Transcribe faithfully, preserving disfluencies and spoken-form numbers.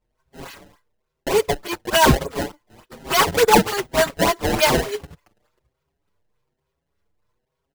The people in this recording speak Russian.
Это прекрасно. Я с удовольствием прогуляюсь.